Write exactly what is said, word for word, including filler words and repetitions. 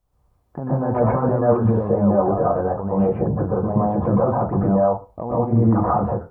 And then I try to never just say no without an explanation, because my answer does have to be no. I won't give you context